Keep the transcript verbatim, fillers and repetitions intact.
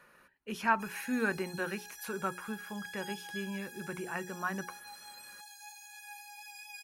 Ich habe für den Bericht zur Überprüfung der Richtlinie über die allgemeine